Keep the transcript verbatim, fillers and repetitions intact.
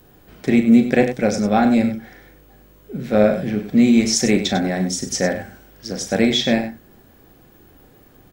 tri dni pred praznovanjem v župniji srečanja, in sicer za starejše,